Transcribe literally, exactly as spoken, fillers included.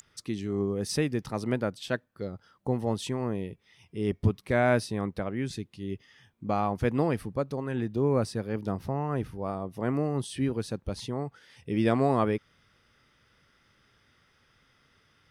Ce que j'essaie de transmettre à chaque euh, convention et, et podcast et interview, c'est que, bah, en fait, non, il ne faut pas tourner le dos à ses rêves d'enfant. Il faut euh, vraiment suivre cette passion. Évidemment, avec